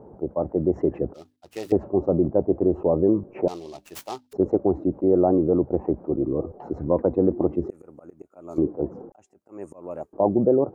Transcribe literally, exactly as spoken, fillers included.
pe partea de secetă. Aceeași responsabilitate trebuie să o avem și anul acesta, să se constituie la nivelul prefecturilor, să se facă acele procese verbale de calamități. Așteptăm evaluarea pagubelor